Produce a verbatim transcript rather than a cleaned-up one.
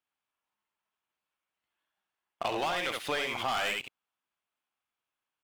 A line of flame high